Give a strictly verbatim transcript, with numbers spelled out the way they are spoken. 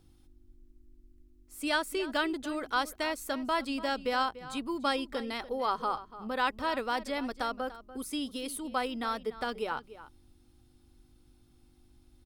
सियासी गंढ जोड़ आस्तै संभाजी दा ब्याह् जिवुबाई कन्नै होआ हा, मराठा रवाजै मताबक उसी येसुबाई नांऽ दित्ता गेआ।